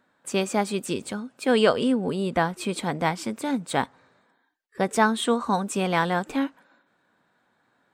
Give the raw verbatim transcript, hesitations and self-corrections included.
接下去几周就有意无意的去传达室转转，和张叔、红杰聊聊天。